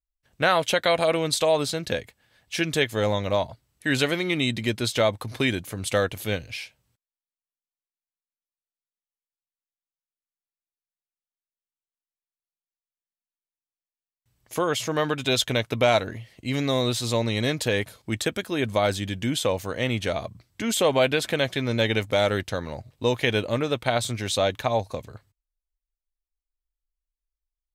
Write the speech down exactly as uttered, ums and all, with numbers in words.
Now, check out how to install this intake. It shouldn't take very long at all. Here's everything you need to get this job completed from start to finish. First, remember to disconnect the battery. Even though this is only an intake, we typically advise you to do so for any job. Do so by disconnecting the negative battery terminal, located under the passenger side cowl cover.